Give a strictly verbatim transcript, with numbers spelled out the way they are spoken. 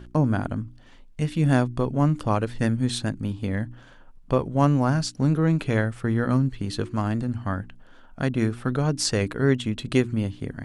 "Oh, madam, if you have but one thought of him who sent me here, but one last lingering care for your own peace of mind and heart, I do, for God's sake, urge you to give me a hearing."